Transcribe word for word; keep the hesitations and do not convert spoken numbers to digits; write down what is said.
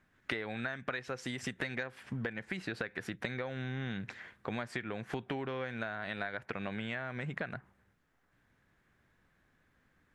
que una empresa así sí tenga beneficios, o sea, que sí tenga un, ¿cómo decirlo?, un futuro en la, en la gastronomía mexicana.